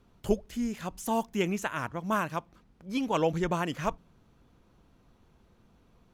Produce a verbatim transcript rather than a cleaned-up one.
ทุกที่ครับซอกเตียงนี่สะอาดมากๆครับยิ่งกว่าโรงพยาบาลอีกครับ